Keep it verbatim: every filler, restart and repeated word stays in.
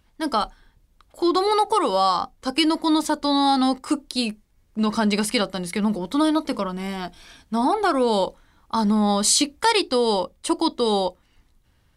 なんか子供の頃はタケノコの里のあのクッキーの感じが好きだったんですけど、なんか大人になってからね、なんだろう、あのしっかりとチョコと